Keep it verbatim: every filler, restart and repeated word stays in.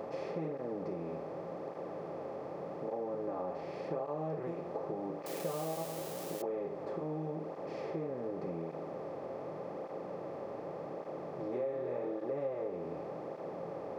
candy. Mona shari kucha wetu chindi. Yelele.